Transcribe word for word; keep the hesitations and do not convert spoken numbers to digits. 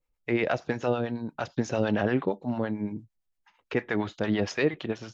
Eh, ¿has pensado en, has pensado en algo como en qué te gustaría hacer? ¿Quieres